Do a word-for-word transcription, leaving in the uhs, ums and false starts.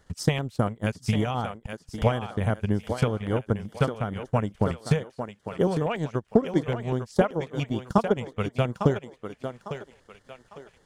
Samsung S D I planning to have the new facility open sometime in twenty twenty-six. Illinois has reportedly been wooing several E V companies, but it's unclear.